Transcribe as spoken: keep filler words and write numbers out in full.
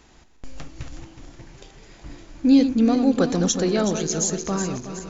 нет не могу потому что я уже засыпаю